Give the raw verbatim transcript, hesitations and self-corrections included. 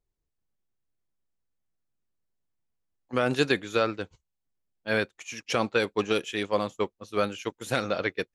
Bence de güzeldi. Evet, küçücük çantaya koca şeyi falan sokması bence çok güzeldi hareket.